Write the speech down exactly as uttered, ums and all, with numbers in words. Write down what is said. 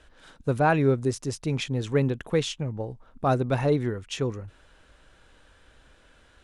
The value of this distinction is rendered questionable by the behavior of children.